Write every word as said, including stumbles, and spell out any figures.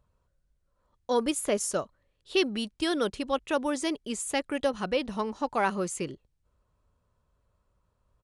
অবিশ্বাস্য! সেই বিত্তীয় নথিপত্ৰবোৰ যেন ইচ্ছাকৃতভাৱে ধ্বংস কৰা হৈছিল।